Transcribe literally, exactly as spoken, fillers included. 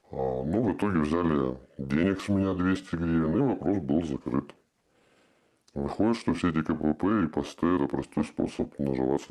Ну, в итоге взяли денег с меня двести гривен, и вопрос был закрыт. Выходит, что все эти ка пэ пэ и посты – это простой способ наживаться